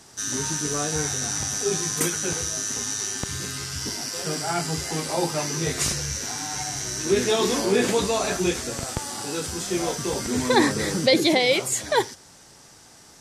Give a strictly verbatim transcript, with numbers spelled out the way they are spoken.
Zo'n avond voor het oog helemaal niks. Licht jou doen? Licht wordt wel echt lichter. Dus dat is misschien wel top. Beetje heet.